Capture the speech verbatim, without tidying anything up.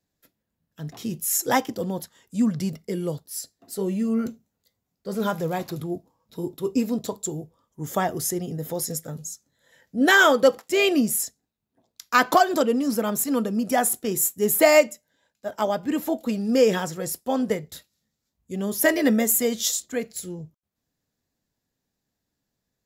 and kids. Like it or not, Yul did a lot. So Yul doesn't have the right to do to, to even talk to Rufai Oseni in the first instance. Now, the thing is, according to the news that I'm seeing on the media space, they said that our beautiful Queen May has responded, you know, sending a message straight to